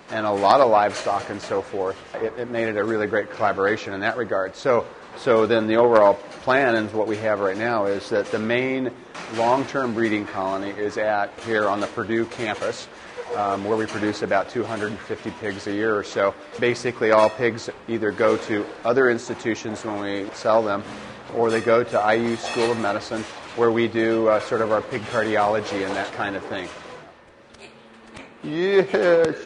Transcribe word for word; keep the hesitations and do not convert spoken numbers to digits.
and a lot of livestock and so forth. It, it made it a really great collaboration in that regard. So, so then the overall plan and what we have right now is that the main long-term breeding colony is at here on the Purdue campus, um, where we produce about two hundred fifty pigs a year or so. Basically, all pigs either go to other institutions when we sell them, or they go to I U School of Medicine, where we do uh, sort of our pig cardiology and that kind of thing. Yes.